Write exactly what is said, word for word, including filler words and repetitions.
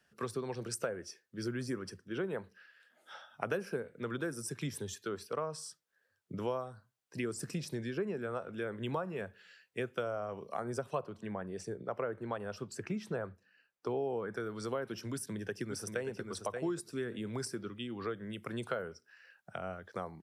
Просто это можно представить, визуализировать это движение. А дальше наблюдать за цикличностью. То есть раз, два, три. Вот цикличные движения для, для внимания, это, они захватывают внимание. Если направить внимание на что-то цикличное, то это вызывает очень быстрое медитативное состояние, такое спокойствие, и мысли другие уже не проникают а, к нам.